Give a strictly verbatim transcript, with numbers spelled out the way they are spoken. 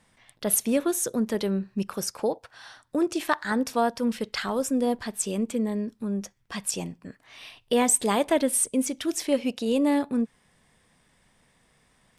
Das Virus unter dem Mikroskop und die Verantwortung für tausende Patientinnen und Patienten. Er ist Leiter des Instituts für Hygiene und